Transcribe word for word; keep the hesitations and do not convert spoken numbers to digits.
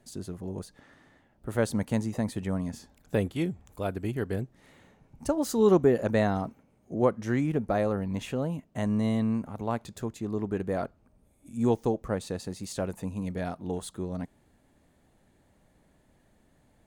of laws. Professor Mackenzie, thanks for joining us. Thank you. Glad to be here, Ben. Tell us a little bit about what drew you to Baylor initially, and then I'd like to talk to you a little bit about your thought process as you started thinking about law school. And